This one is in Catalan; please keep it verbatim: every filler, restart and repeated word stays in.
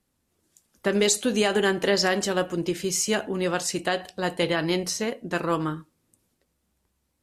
També estudià durant tres anys a la Pontifícia Universitat Lateranense de Roma.